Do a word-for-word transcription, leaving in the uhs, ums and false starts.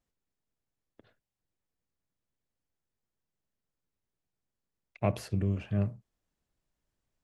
Absolut, ja.